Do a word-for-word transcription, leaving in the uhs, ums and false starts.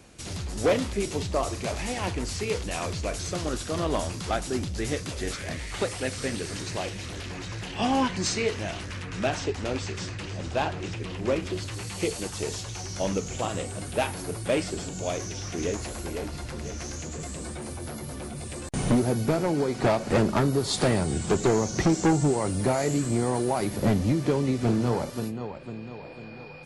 When people start to go, hey, I can see it now, it's like someone has gone along, like the, the hypnotist, and clicked their fingers, and it's like, oh, I can see it now. Mass hypnosis. And that is the greatest hypnotist on the planet, and that's the basis of why it was created, created, created, created. You had better wake up and understand that there are people who are guiding your life, and you don't even know it. Know it, know it.